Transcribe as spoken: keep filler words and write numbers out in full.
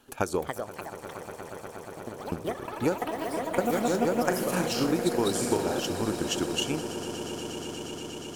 تظاهر یا اگه تجربه بازی با بچه‌ها رو داشته باشین